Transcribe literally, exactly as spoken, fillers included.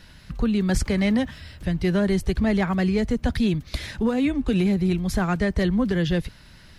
كل مسكن في انتظار استكمال عمليات التقييم. ويمكن لهذه المساعدات المدرجة في